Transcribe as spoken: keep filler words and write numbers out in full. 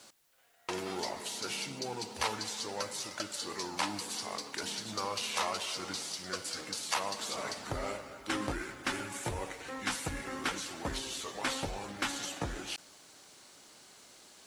Said she wanna party, so I took her to the rooftop. Guess she's not shy, should've seen her take her socks. I grabbed the ribbon, fuck, you feel this way. She sucked my swan, this is weird.